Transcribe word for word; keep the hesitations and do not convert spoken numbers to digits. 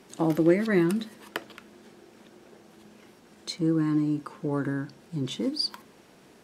all the way around, two and a quarter inches.